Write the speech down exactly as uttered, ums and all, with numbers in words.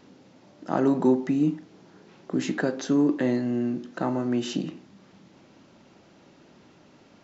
Alu Gobi Kushikatsu and Kamameshi